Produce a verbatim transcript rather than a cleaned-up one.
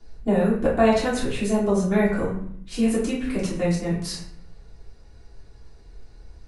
No, but by a chance which resembles a miracle, she has a duplicate of those notes.